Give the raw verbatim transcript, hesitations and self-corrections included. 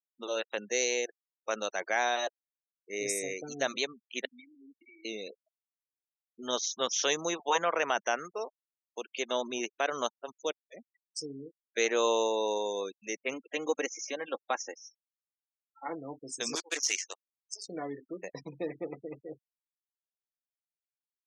defender, cuándo atacar, eh, y también, y también eh, no, no soy muy bueno rematando, porque no mi disparo no es tan fuerte, sí. Pero le tengo, tengo precisión en los pases. Ah, no, pues soy muy preciso. Eso es una virtud.